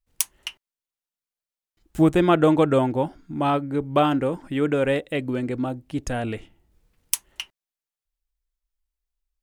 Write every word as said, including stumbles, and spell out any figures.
Puothe madongo dongo mag bando yudore e gwenge mag Kitale.